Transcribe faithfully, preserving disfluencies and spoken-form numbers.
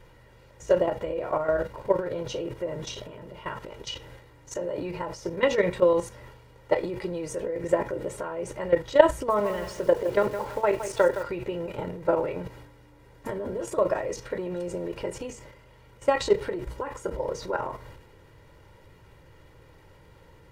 so that they are quarter inch, eighth inch, and half inch, so that you have some measuring tools that you can use that are exactly the size, and they're just long enough so that they don't quite start creeping and bowing. And then this little guy is pretty amazing because he's, he's actually pretty flexible as well.